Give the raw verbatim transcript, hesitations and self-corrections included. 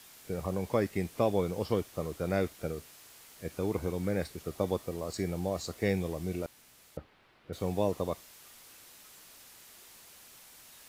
hän on kaikin tavoin osoittanut ja näyttänyt, että urheilun menestystä tavoitellaan siinä maassa keinolla millä. Ja se on valtava